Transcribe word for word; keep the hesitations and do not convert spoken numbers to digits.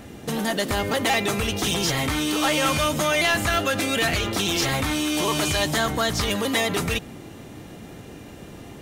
hada ka fada da mulki shani to ayo gogo ya saba dura aiki shani ko fasa ta kwace muna da